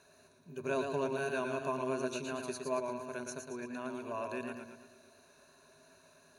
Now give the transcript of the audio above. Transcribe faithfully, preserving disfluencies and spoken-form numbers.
Dobré odpoledne, dámy a pánové, začíná tisková konference po jednání vlády.